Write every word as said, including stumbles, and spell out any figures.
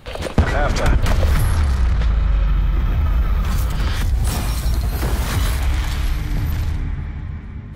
Halftime.